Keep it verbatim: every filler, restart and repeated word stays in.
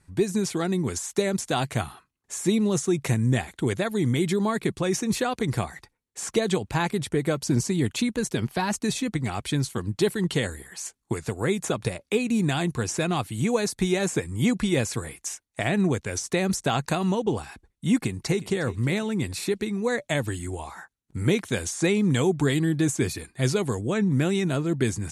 business running with Stamps dot com. Seamlessly connect with every major marketplace and shopping cart. Schedule package pickups and see your cheapest and fastest shipping options from different carriers. With rates up to eighty-nine percent off U S P S and U P S rates. And with the Stamps dot com mobile app, you can take care of mailing and shipping wherever you are. Make the same no-brainer decision as over one million other businesses.